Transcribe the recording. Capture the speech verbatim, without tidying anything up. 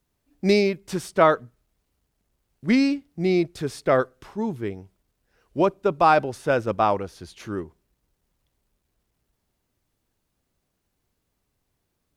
need to start, we need to start proving what the Bible says about us is true.